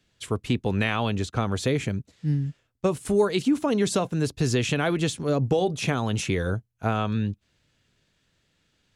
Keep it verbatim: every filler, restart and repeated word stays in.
for people now and just conversation. Mm. But for, if you find yourself in this position, I would just, a bold challenge here. Um,